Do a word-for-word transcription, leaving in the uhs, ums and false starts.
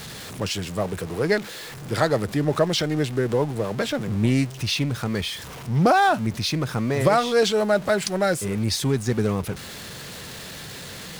כמו ששבר בכדורגל. דרך אגב, הטימו כמה שנים יש באורוגוואי? כבר הרבה שנים. מ-תשעים וחמש. מה? מ-תשעים וחמש. כבר יש לנו מ-אלפיים שמונה עשרה. ניסו את זה בדרום אפריקה.